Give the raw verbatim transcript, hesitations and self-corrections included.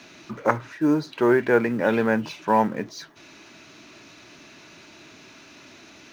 a few storytelling elements from its